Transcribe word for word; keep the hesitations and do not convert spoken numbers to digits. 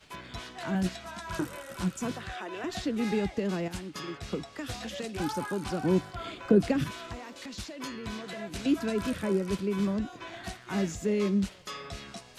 הצד החלש שלי ביותר היה אנגלית. כל כך קשה לי עם שפות זרות. כל כך היה קשה לי ללמוד אנגלית והייתי חייבת ללמוד. אז